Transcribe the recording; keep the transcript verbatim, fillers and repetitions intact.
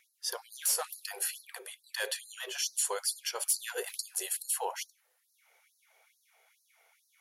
Seriöse und in vielen Gebieten der theoretischen Volkswirtschaftslehre intensiv geforscht.